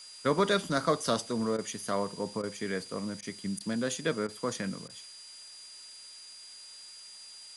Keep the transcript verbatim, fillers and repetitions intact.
რობოტებს ვნახავთ სასტუმროებში, საავადმყოფოებში, რესტორნებში, ქიმწმენდაში და ბევრ სხვა შენობაში.